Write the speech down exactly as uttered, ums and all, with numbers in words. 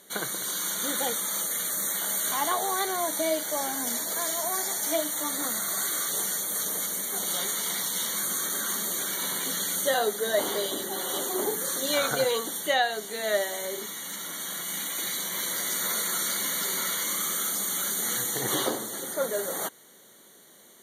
He's like, I don't want to take one. I don't want to take one. So good, baby. You're doing so good. This one doesn't